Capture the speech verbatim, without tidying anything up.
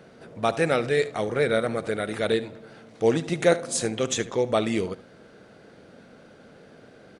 baten alde aurrera eramaten ari garen politikak sendotzeko balio.